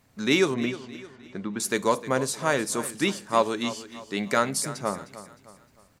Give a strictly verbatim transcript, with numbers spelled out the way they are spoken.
Lehre mich, denn du bist der Gott meines Heils, auf dich harre ich den ganzen Tag.